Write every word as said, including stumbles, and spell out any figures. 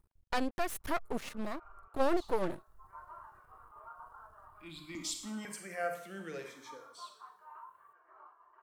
अंतस्थ उष्ण कोण कोण is the experience we have through relationships.